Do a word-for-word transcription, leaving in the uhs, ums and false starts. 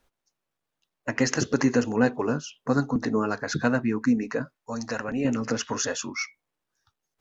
Aquestes petites molècules poden continuar la cascada bioquímica o intervenir en altres processos.